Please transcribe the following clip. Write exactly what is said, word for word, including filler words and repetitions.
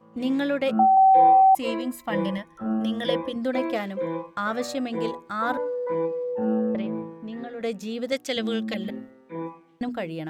നിങ്ങളുടെ സേവിങ്സ് ഫണ്ടിന് നിങ്ങളെ പിന്തുണയ്ക്കാനും ആവശ്യമെങ്കിൽ ആറ് നിങ്ങളുടെ ജീവിത ചെലവുകൾക്കെല്ലാം കഴിയണം.